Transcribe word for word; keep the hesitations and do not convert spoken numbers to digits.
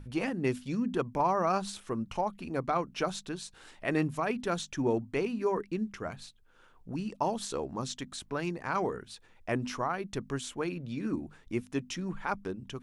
Again, if you debar us from talking about justice and invite us to obey your interest, we also must explain ours and try to persuade you if the two happen to